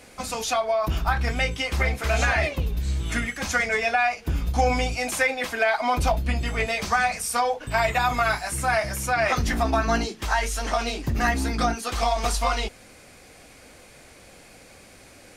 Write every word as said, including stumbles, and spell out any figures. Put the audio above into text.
So shower, I can make it rain for the night. Crew, you can train all you like. Call me insane if you like. I'm on top and doing it right. So hide out my aside, aside. I'm driven by money, ice and honey. Knives and guns are calm as funny.